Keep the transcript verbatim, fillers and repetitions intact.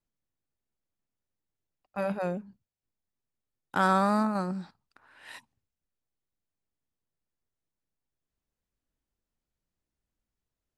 Aham. Ah,